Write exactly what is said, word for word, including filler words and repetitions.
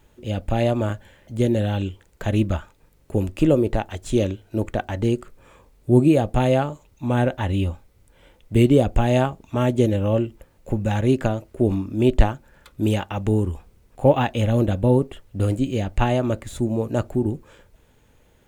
e apaya ma General Kariba kuom kilomita achiel nukta adek wuogi apaya mar ariyo. Bedi apaya ma General Kubarika kuom mita mia aboro. Koa e roundabout donji e apaya ma Kisumu Nakuru